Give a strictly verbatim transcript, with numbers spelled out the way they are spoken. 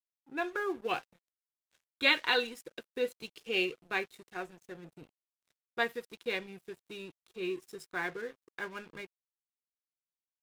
Number one, get at least fifty K by two thousand seventeen. By fifty K, I mean fifty K subscribers. I want my